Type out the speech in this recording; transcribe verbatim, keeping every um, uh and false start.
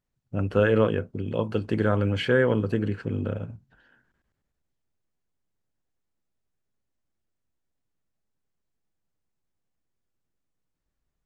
انت ايه رأيك، الافضل تجري على المشاية ولا تجري في ال...